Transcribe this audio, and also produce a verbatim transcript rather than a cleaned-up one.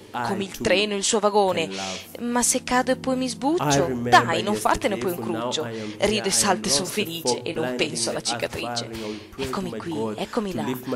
come il treno, il suo vagone. Ma se cado e poi mi sbuccio? Dai, non fartene poi un cruccio. Rido e salto e son felice e non penso alla cicatrice. Eccomi qui, eccomi là,